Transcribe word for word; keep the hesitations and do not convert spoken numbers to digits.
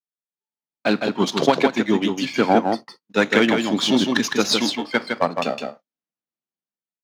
Elle propose trois catégories différentes d'accueil en fonction des prestations offertes par le cadre.